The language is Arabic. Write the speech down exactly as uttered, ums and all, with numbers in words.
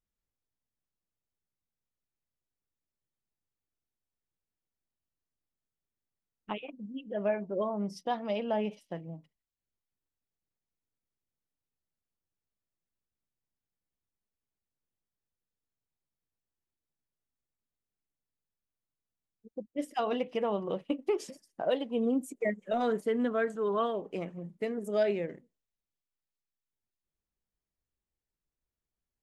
حياة جديدة برضه، اه مش فاهمة ايه اللي هيحصل يعني. كنت لسه هقول لك كده والله. هقول لك ان انت يعني اه سن برضه واو، يعني سن صغير.